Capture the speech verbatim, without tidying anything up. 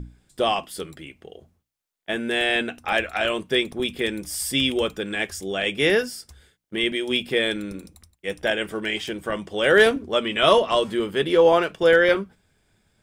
stop some people. And then I, I don't think we can see what the next leg is. Maybe we can get that information from Plarium. Let me know. I'll do a video on it, Plarium.